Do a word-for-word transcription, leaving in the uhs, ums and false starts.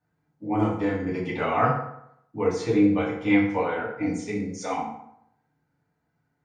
One of them, with a guitar, were sitting by the campfire and singing songs.